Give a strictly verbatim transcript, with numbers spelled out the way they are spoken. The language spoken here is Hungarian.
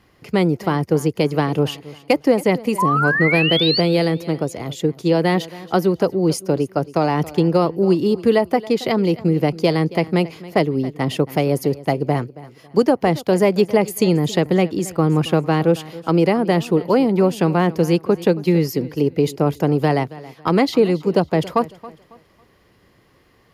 Mennyit változik egy város? kétezer-tizenhat novemberében jelent meg az első kiadás, azóta új sztorikat talált Kinga, új épületek és emlékművek jelentek meg, felújítások fejeződtek be. Budapest az egyik legszínesebb, legizgalmasabb város, ami ráadásul olyan gyorsan változik, hogy csak győzzünk lépést tartani vele. A Mesélő Budapest hat